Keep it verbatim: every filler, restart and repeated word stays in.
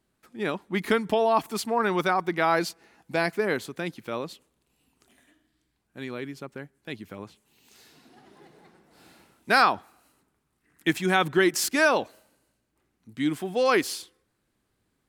you know, we couldn't pull off this morning without the guys back there. So thank you, fellas. Any ladies up there? Thank you, fellas. Now, if you have great skill, beautiful voice,